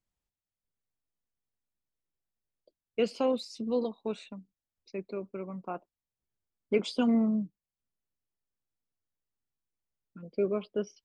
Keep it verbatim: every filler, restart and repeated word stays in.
Eu só uso cebola roxa. Sei que estou a perguntar. Eu costumo. Pronto, eu gosto da.